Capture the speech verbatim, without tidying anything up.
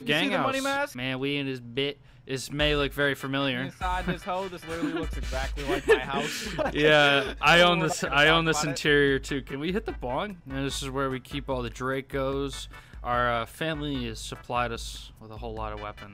Gang see the money mask? Man, we in this bit. This may look very familiar. Inside this hole, this literally looks exactly like my house. Yeah, I own this. I own this interior it. too. Can we hit the bong? And this is where we keep all the Dracos. Our uh, family has supplied us with a whole lot of weapons.